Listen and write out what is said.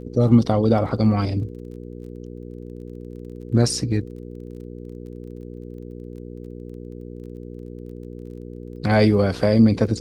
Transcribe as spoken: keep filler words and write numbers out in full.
تفضل متعودة على حاجة معينة. بس كده. ايوه فاهم، انت